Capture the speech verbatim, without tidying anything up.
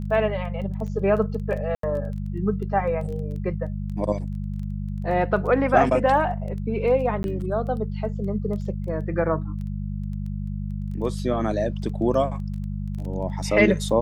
فعلا يعني انا بحس الرياضه بتفرق المود بتاعي يعني جدا. اه آه طب قول لي بقى فاهمك. كده، في ايه يعني رياضه بتحس ان انت نفسك تجربها؟ بصي انا لعبت كوره وحصل لي حلو. اصابه